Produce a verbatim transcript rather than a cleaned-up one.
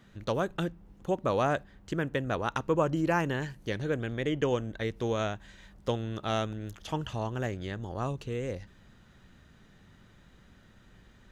แต่ว่าเออพวกแบบว่าที่มันเป็นแบบว่า upper body ได้นะอย่างถ้าเกิดมันไม่ได้โดนไอตัวตรงช่องท้องอะไรอย่างเงี้ยหมอว่าโอเค